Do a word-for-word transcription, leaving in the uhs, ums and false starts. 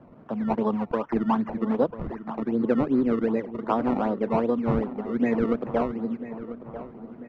Tamil Nadu government തീരുമാനിച്ചിരിക്കുന്നത്. അതുകൊണ്ട് തന്നെ ഈ മേഖലയിലെ പ്രധാന ഗതാഗത മേഖലയിലുള്ള